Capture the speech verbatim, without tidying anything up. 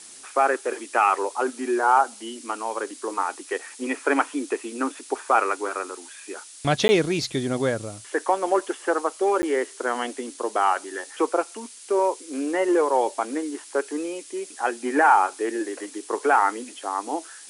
fare per evitarlo, al di là di manovre diplomatiche? In estrema sintesi, non si può fare la guerra alla Russia. Ma c'è il rischio di una guerra? Secondo molti osservatori è estremamente improbabile, soprattutto nell'Europa, negli Stati Uniti, al di là delle, dei, dei proclami, diciamo,